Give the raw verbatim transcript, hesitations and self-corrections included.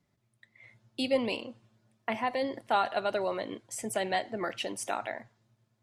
Even me — I haven't thought of other women since I met the merchant's daughter.